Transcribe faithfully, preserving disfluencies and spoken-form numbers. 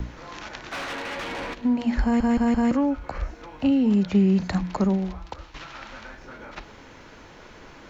Михаил Круг и Ирина Круг.